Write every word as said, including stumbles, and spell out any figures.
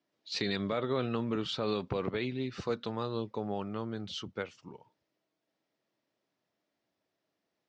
Sin embargo, el nombre usado por Bailey fue tomado como nomen superfluo.